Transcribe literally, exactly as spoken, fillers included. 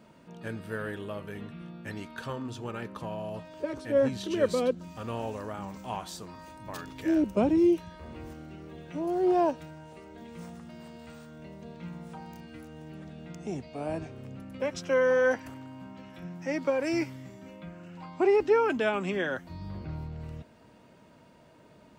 and very loving, and he comes when I call, Dexter, and he's come just here, bud. An all-around awesome barn cat. Hey, buddy. How are ya? Hey, bud. Dexter. Hey, buddy. What are you doing down here?